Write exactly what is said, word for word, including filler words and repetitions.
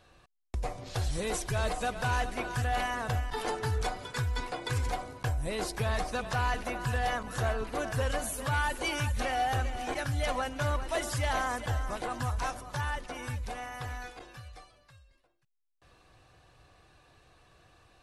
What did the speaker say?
He's got the body glam. He's got the body glam. خلقو ترسوادي glam. يملي ونو بشان مقامو أخطادي glam.